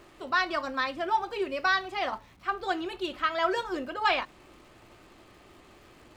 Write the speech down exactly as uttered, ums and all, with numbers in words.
อยู่บ้านเดียวกันไหมเชื้อโรคมันก็อยู่ในบ้านไม่ใช่เหรอทำตัวอย่างนี้ไม่กี่ครั้งแล้วเรื่องอื่นก็ด้วยอ่ะ